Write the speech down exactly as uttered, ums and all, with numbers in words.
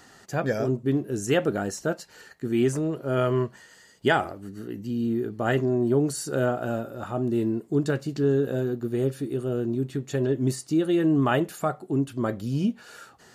habe ja. und bin sehr begeistert gewesen. Ähm, ja, die beiden Jungs äh, haben den Untertitel äh, gewählt für ihren YouTube-Channel Mysterien, Mindfuck und Magie.